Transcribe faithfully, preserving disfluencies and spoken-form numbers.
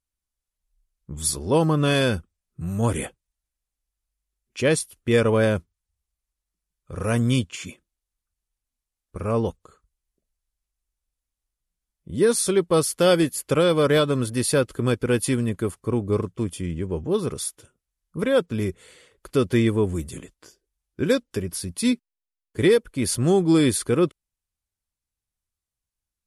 Взломанное море. Часть первая. Раничи. Пролог. Если поставить Трева рядом с десятком оперативников круга ртути его возраста, вряд ли кто-то его выделит. Лет тридцати, крепкий, смуглый, с коротким